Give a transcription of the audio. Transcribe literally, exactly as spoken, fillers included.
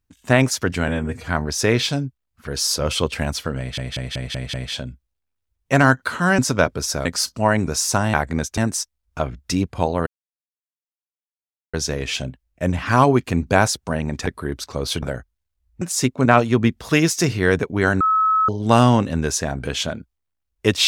Thanks for joining the conversation for social transformation. In our current episode, exploring the science of depolarization and how we can best bring and take groups closer together. In sequence, now you'll be pleased to hear that we are not alone in this ambition. It's